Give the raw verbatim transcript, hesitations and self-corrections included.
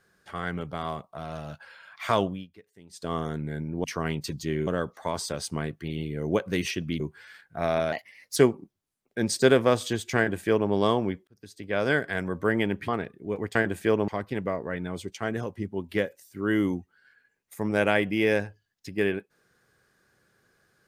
time about uh, how we get things done and what we're trying to do, what our process might be, or what they should be. Uh, so instead of us just trying to field them alone, we put this together and we're bringing in people on it. What we're trying to field them talking about right now is we're trying to help people get through from that idea to get it